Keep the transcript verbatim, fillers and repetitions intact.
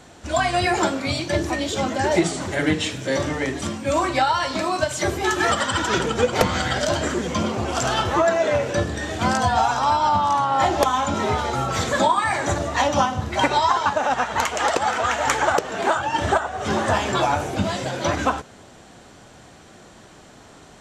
No, I know you're hungry. You can finish all that. It's Eric's favorite. No, yeah, you. That's your favorite. uh, I want more. I want. Oh. I want.